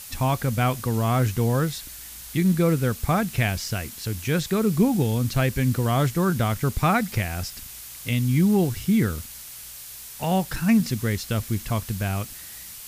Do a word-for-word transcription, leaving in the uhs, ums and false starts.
talk about garage doors, you can go to their podcast site. So just go to Google and type in Garage Door Doctor Podcast, and you will hear all kinds of great stuff we've talked about